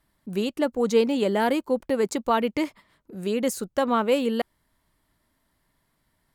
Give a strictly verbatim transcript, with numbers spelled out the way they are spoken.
வீட்ல பூஜைன்னு எல்லாரையும் கூப்பிட்டு வச்சு பாடிட்டு, வீடு சுத்தமாவே இல்ல.